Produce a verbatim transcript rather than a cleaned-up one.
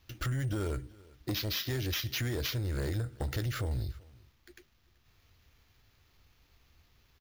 plus de... et son siège est situé à Sunnyvale, en Californie.